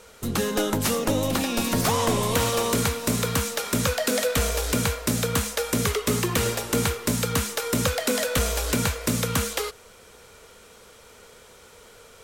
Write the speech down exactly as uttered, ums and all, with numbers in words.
دلم تو رو میخواد.